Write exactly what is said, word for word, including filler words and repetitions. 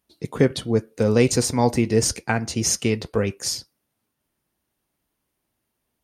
Equipped with the latest multi-disc anti-skid brakes.